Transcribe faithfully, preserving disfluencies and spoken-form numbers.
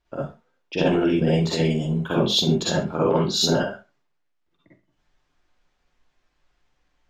uh, generally maintaining constant tempo on the snare.